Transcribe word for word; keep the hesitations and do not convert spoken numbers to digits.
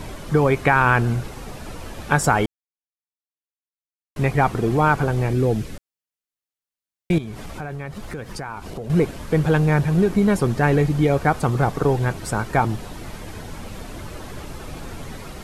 โดยการอาศัยนะครับหรือว่าพลังงานลมพลังงานที่เกิดจากผงเหล็กเป็นพลังงานทางเลือกที่น่าสนใจเลยทีเดียวครับสำหรับโรงงานอุตสาหกรรม